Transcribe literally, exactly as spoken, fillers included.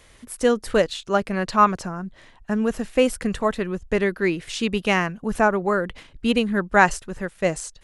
It still twitched like an automaton, and with a face contorted with bitter grief, she began, without a word, beating her breast with her fist.